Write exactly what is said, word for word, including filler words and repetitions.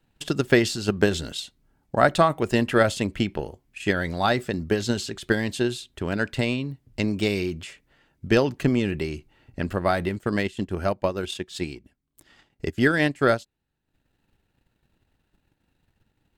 to the Faces of Business, where I talk with interesting people, sharing life and business experiences to entertain, engage, build community, and provide information to help others succeed. If you're interested